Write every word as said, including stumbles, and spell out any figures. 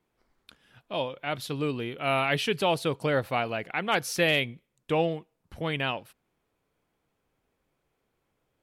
Oh, absolutely. Uh, I should also clarify, like, I'm not saying don't point out